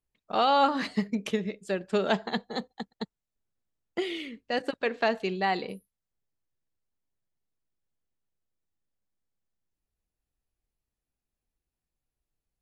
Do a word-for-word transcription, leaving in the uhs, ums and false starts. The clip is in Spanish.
Oh, qué sortuda. Está súper fácil, dale.